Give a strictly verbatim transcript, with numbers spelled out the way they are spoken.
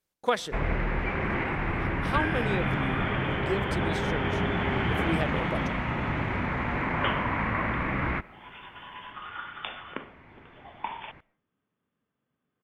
Question. How many of you would give to this church if we had no budget?